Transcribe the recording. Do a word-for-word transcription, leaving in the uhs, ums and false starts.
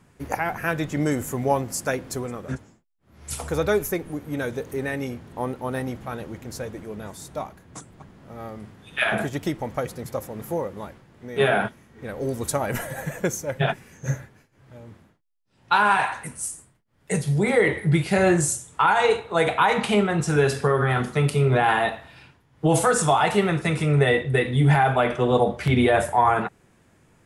How, how did you move from one state to another? Because I don't think, you know, that in any, on, on any planet we can say that you're now stuck. Um, yeah. Because you keep on posting stuff on the forum, like, you know, yeah. you know, all the time. so, yeah. um. uh, it's, it's weird because I, like, I came into this program thinking that, well, first of all, I came in thinking that, that you had like the little P D F on